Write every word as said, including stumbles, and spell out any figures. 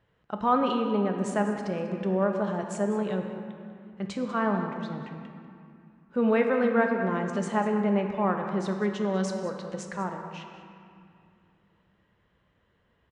Upon the evening of the seventh day, the door of the hut suddenly opened, and two Highlanders entered, whom Waverley recognized as having been a part of his original escort to this cottage.